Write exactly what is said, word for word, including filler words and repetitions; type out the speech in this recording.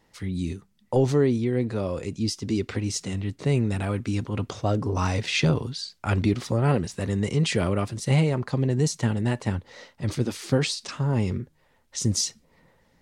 for you. Over a year ago, it used to be a pretty standard thing that I would be able to plug live shows on Beautiful Anonymous, that in the intro, I would often say, hey, I'm coming to this town and that town. And for the first time since